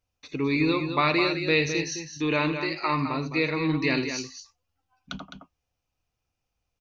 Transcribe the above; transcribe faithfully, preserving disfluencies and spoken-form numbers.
Destruido varias veces durante ambas guerras mundiales.